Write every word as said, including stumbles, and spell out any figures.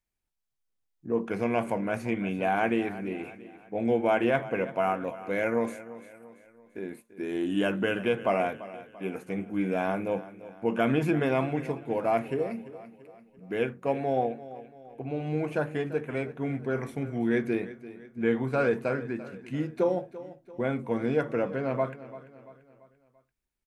Lo que son las farmacias similares, de, pongo varias, pero para los perros, este, y albergues para que lo estén cuidando. Porque a mí sí me da mucho coraje ver cómo, cómo mucha gente cree que un perro es un juguete. Le gusta de estar desde chiquito, juegan con ellas, pero apenas va